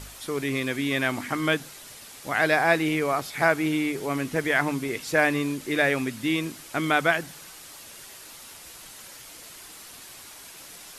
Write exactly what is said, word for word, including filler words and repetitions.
رسوله نبينا محمد وعلى آله وأصحابه ومن تبعهم بإحسان إلى يوم الدين. أما بعد،